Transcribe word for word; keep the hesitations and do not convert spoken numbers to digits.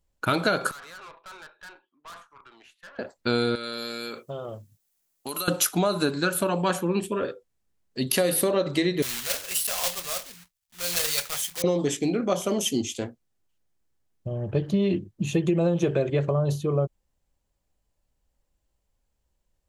Kanka kariyer nokta netten başvurdum işte. Ee, Ha. Oradan çıkmaz dediler. Sonra başvurdum. Sonra iki ay sonra geri döndüler. İşte aldılar. Ben de yaklaşık on on beş gündür başlamışım işte. Ha. Peki işe girmeden önce belge falan istiyorlar.